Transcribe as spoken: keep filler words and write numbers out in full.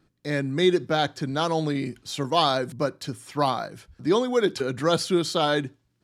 and made it back to not only survive, but to thrive. The only way to address suicide